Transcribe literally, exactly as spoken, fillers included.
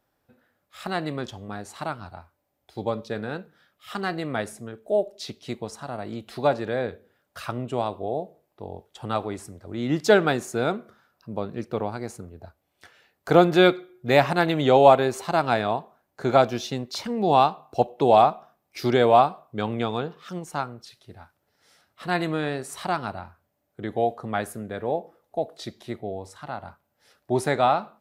하나님을 정말 사랑하라. 두 번째는 하나님 말씀을 꼭 지키고 살아라. 이 두 가지를 강조하고 또 전하고 있습니다. 우리 일 절 말씀 한번 읽도록 하겠습니다. 그런즉 내 하나님 여호와를 사랑하여 그가 주신 책무와 법도와 규례와 명령을 항상 지키라. 하나님을 사랑하라. 그리고 그 말씀대로 꼭 지키고 살아라. 모세가